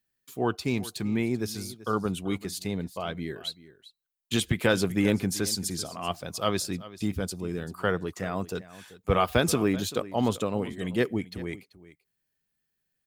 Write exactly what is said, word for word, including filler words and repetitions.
four teams, to me, this is Urban's weakest team in five years, just because of the inconsistencies on offense. Obviously, defensively, they're incredibly talented, but offensively, you just almost don't know what you're going to get week to week.